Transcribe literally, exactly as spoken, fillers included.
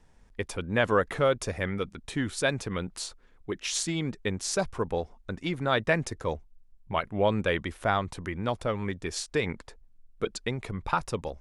It had never occurred to him that the two sentiments, which seemed inseparable and even identical, might one day be found to be not only distinct, but incompatible.